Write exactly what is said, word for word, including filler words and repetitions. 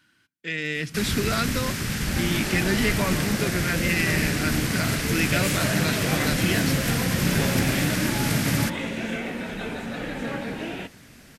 Eh, estoy sudando y que no llego al punto que me han adjudicado para hacer las fotografías.